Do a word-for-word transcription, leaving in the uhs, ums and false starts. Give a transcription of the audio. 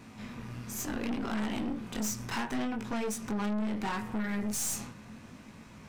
So we're going to go ahead and just pat that into place, blend it backwards.